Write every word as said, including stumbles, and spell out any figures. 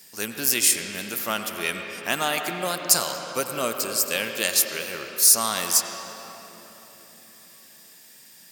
in position in the front of him, and I could not tell but notice their desperate size.